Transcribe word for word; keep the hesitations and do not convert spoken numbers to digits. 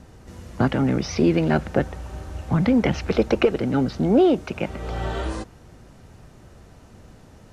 Not only receiving love, but wanting desperately to give it, and you almost need to give it.